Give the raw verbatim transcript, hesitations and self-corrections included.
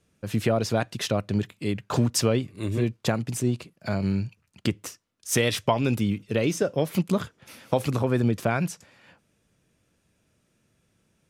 Fünfjahreswertung starten wir in Q zwei mhm. für die Champions League. Ähm, gibt sehr spannende Reisen, hoffentlich. Hoffentlich auch wieder mit Fans.